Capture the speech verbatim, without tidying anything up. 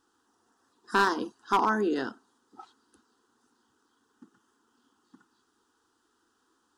Hi, how are you?